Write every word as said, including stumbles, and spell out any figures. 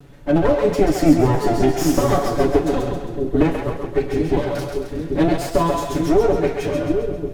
And the way A T S C works is it starts at the top left of the picture here, and it starts to draw a picture